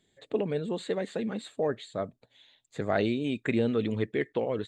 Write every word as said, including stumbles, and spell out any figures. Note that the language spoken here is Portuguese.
pelo menos você vai sair mais forte, sabe? Você vai criando ali um repertório,